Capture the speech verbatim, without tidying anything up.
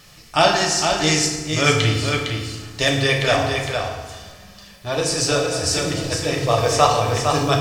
Alles, Alles ist, ist möglich, möglich, dem der glaubt. Na, das ist eine ziemlich erklärbare Sache.